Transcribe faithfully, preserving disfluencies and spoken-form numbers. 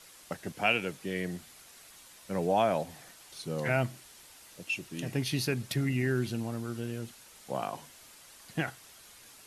a competitive game in a while. So yeah, that should be. I think she said two years in one of her videos. Wow. Yeah.